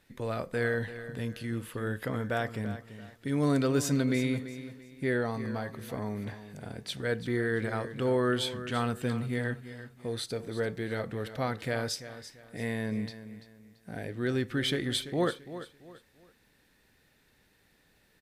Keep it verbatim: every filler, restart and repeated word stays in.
People out there, thank you for coming back and being willing to listen to me here on the microphone. Uh, it's Redbeard Outdoors, Jonathan here, host of the Redbeard Outdoors podcast, and I really appreciate your support.